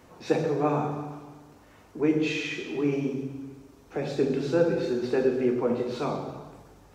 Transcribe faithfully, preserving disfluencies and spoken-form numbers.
Zechariah, which we pressed into service instead of the appointed psalm.